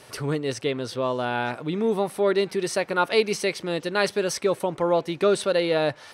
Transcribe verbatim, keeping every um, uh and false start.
to win this game as well. Uh, we move on forward into the second half. eighty-six minutes. A nice bit of skill from Perotti. Goes for the uh,